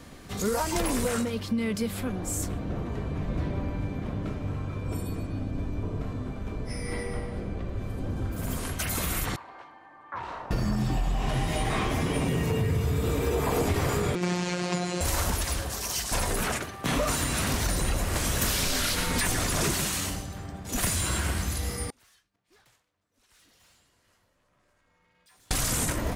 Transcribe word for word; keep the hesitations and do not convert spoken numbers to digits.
Running will make no difference.